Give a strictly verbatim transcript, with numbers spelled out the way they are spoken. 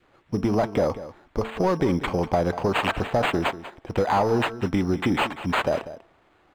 would be let go before being told by the course's professors that their hours would be reduced instead.